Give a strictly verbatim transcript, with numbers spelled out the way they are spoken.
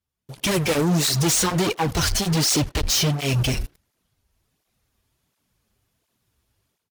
Kagaouz descendait en partie de ces Petchénègues.